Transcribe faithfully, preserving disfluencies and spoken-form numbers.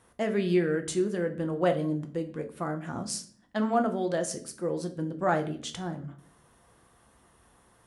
Every year or two there had been a wedding in the big brick farmhouse, and one of old Essex girls had been the bride each time.